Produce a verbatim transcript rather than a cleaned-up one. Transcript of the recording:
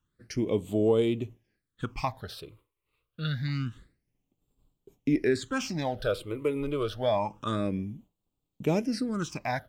to avoid hypocrisy. Mm-hmm. Especially in the Old Testament, but in the New as well. Um, God doesn't want us to act